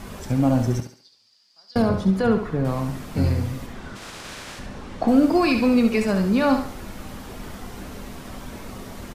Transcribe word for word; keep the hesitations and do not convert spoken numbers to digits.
살만한 세상. 맞아요, 진짜로 그래요. 네. 음. 공구이공님께서는요,